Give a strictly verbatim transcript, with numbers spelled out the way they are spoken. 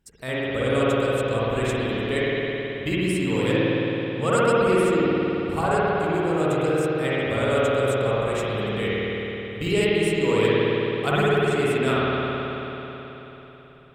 and biologicals corporation limited బీబీసీఓఎల్, మరొక PSU Bharat immunologicals and biologicals corporation limited బీఐపీసీఓఎల్ అభివృద్ధి చేసిన